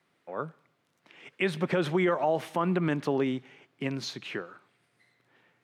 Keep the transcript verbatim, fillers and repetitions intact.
Or is because we are all fundamentally insecure.